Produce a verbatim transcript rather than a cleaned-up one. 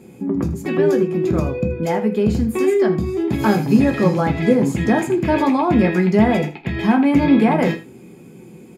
Stability control, navigation system. A vehicle like this doesn't come along every day. Come in and get it.